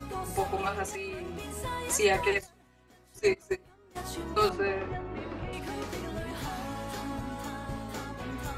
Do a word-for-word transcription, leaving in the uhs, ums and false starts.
un poco más así, sí, a que sí, sí. Entonces,